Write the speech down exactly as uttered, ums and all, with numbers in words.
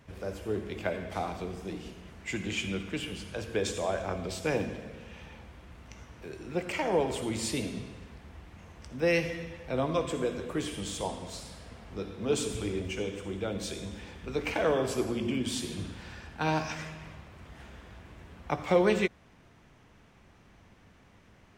That's where it became part of the tradition of Christmas, as best I understand. The carols we sing, they're, and I'm not talking about the Christmas songs that mercifully in church we don't sing, but the carols that we do sing are a poetic